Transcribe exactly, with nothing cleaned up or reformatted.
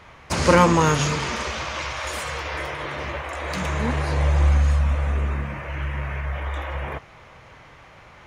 промажу.